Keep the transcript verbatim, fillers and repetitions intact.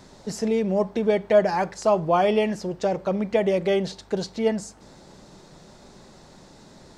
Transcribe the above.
religiously motivated acts of violence which are committed against Christians